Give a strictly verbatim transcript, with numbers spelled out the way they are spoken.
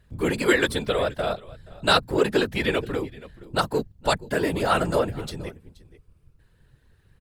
గుడికి వెళ్ళొచ్చిన తర్వాత నా కోరికలు తీరినప్పుడు నాకు పట్టలేని ఆనందం అనిపించింది.